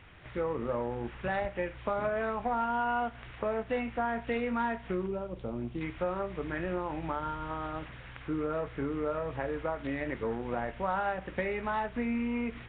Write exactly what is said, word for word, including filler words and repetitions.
Your road flattered for a while, but I think I see my true love son she come for many long miles. True love, true love, have you brought me any gold like wise to pay my fee?